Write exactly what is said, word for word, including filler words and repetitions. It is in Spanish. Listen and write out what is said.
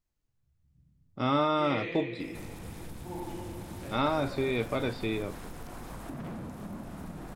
Ah, P U B G. Eh, P U B G, Ah, sí, es exactamente. parecido.